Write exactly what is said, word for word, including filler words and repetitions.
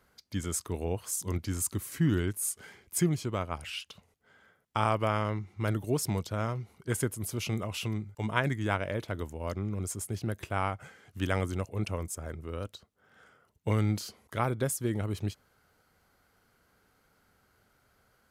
dieses Geruchs und dieses Gefühls ziemlich überrascht. Aber meine Großmutter ist jetzt inzwischen auch schon um einige Jahre älter geworden und es ist nicht mehr klar, wie lange sie noch unter uns sein wird. Und gerade deswegen habe ich mich